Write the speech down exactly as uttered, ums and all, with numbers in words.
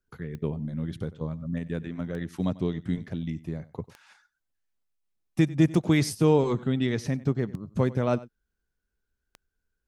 credo, almeno rispetto alla media dei magari fumatori più incalliti, ecco. Detto questo, come dire, sento che poi tra l'altro